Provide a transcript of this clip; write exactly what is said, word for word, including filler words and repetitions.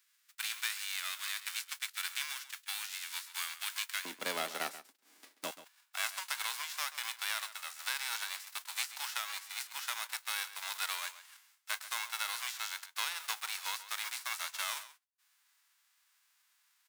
príbehy alebo nejaké výstupy, ktoré vy môžete použiť vo svojom podnikaní pre váš rast. No. A ja som tak rozmýšľal, keď mi to Jaro teda zveril, že nech si to tu vyskúšam, nech si vyskúšam, aké to je to moderovať, tak som teda rozmýšľal, že kto je dobrý host, ktorým by som začal.